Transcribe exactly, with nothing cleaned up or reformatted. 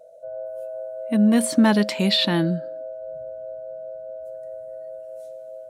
In this meditation,